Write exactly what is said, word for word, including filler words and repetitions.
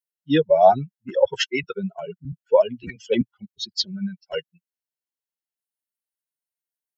Hier waren, wie auch auf späteren Alben, vor allen Dingen Fremdkompositionen enthalten.